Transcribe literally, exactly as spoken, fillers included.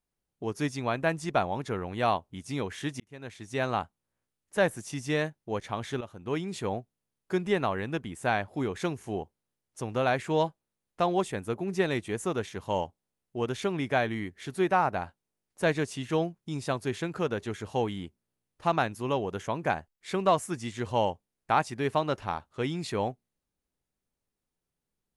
我最近玩单机版王者荣耀已经有十几天的时间了，在此期间，我尝试了很多英雄，跟电脑人的比赛互有胜负。总的来说，当我选择弓箭类角色的时候，我的胜利概率是最大的。在这其中，印象最深刻的就是后羿，他满足了我的爽感。升到四级之后，打起对方的塔和英雄，